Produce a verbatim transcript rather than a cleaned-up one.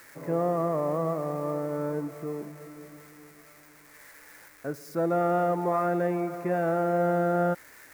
السلام عليك